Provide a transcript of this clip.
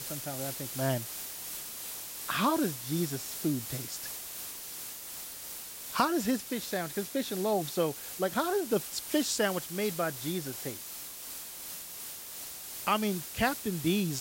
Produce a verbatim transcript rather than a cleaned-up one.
Sometimes I think, man, how does Jesus' food taste? How does his fish sandwich, because fish and loaves, so like how does the fish sandwich made by Jesus taste? I mean, Captain D's